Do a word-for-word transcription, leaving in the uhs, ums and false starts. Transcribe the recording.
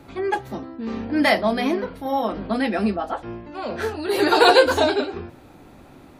핸드폰. 음. 근데 너네 핸드폰 너네 명의 맞아? 응. 우리 명의지.